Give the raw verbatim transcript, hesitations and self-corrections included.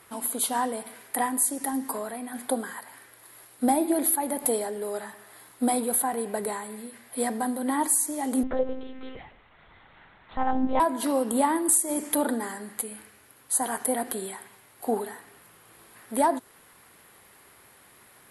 ufficiale transita ancora in alto mare. Meglio il fai da te allora, meglio fare i bagagli e abbandonarsi all'imprevedibile. Sarà un viaggio di anse e tornanti, sarà terapia, cura. Viaggio